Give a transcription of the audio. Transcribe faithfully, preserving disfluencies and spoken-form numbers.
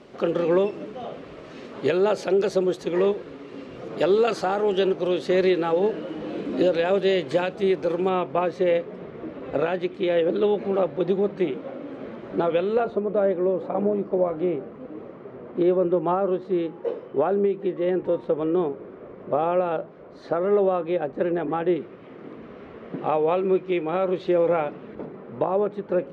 ಮುಖಂಡರುಗಳು, ಎಲ್ಲ ಸಂಘ ಸಂಸ್ಥೆಗಳು, ಎಲ್ಲ ಸಾರ್ವಜನಿಕರು ಸೇರಿ ನಾವು ಇದರ ಯಾವುದೇ ಜಾತಿ, ಧರ್ಮ, ಭಾಷೆ, ರಾಜಕೀಯ ಇವೆಲ್ಲವೂ ಕೂಡ ಬದಿಗೊತ್ತಿ ನಾವೆಲ್ಲ ಸಮುದಾಯಗಳು ಸಾಮೂಹಿಕವಾಗಿ ಈ ಒಂದು ಮಹರ್ಷಿ ವಾಲ್ಮೀಕಿ ಜಯಂತ್ಯೋತ್ಸವವನ್ನು ಬಹಳ ಸರಳವಾಗಿ ಆಚರಣೆ ಮಾಡಿ ಆ ವಾಲ್ಮೀಕಿ ಮಹರ್ಷಿಯವರ ಭಾವಚಿತ್ರಕ್ಕೆ